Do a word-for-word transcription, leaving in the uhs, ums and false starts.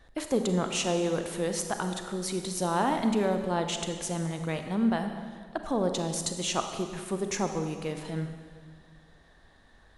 If they do not show you at first the articles you desire and you are obliged to examine a great number, apologize to the shopkeeper for the trouble you give him.